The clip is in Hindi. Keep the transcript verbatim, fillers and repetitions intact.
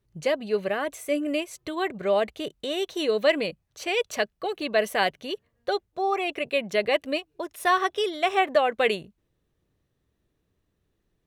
जब युवराज सिंह ने स्टुअर्ट ब्रॉड के एक ही ओवर में छह छक्कों की बरसात की तो पूरे क्रिकेट जगत में उत्साह की लहर दौड़ पड़ी।